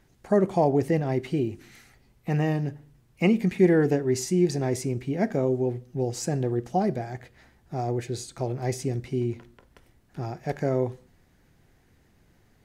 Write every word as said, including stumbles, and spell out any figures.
protocol within I P. And then any computer that receives an I C M P echo will, will send a reply back, uh, which is called an I C M P uh, echo